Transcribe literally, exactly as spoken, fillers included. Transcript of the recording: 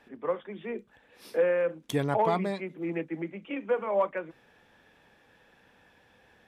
την πρόσκληση. Ε, και να όλοι πάμε... οι τίτλοι είναι τιμητικοί. Βέβαια ο Ακαζ...